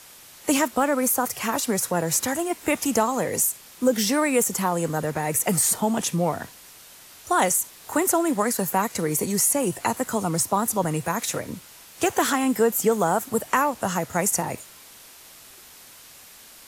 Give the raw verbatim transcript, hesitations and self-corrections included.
They have buttery soft cashmere sweaters starting at fifty dollars, luxurious Italian leather bags, and so much more. Plus, Quince only works with factories that use safe, ethical, and responsible manufacturing. Get the high-end goods you'll love without the high price tag.